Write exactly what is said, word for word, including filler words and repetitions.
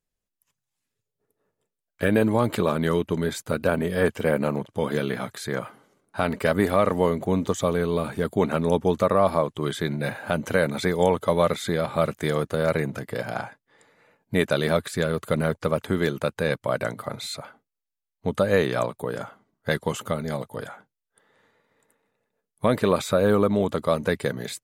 Ennen vankilaan joutumista Danny ei treenannut pohjelihaksia. Hän kävi harvoin kuntosalilla ja kun hän lopulta raahautui sinne, hän treenasi olkavarsia, hartioita ja rintakehää. Niitä lihaksia, jotka näyttävät hyviltä teepaidan kanssa. Mutta ei jalkoja, ei koskaan jalkoja. Vankilassa ei ole muutakaan tekemistä.